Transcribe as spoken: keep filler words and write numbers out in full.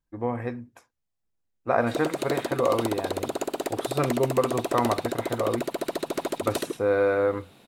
جابوها هيد. لا انا شايف الفريق حلو قوي يعني، وخصوصا الجون برضو بتاعهم على فكره حلو قوي. بس